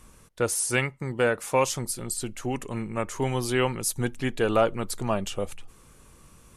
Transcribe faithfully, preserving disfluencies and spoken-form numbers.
Das Senckenberg-Forschungsinstitut und Naturmuseum ist Mitglied der Leibniz-Gemeinschaft.